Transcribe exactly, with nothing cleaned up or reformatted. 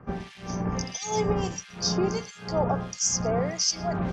Amy, she didn't go up the stairs, she went